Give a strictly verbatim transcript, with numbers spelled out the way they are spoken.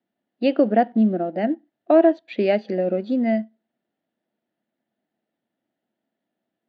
jego brat Nimrodem oraz przyjaciel rodziny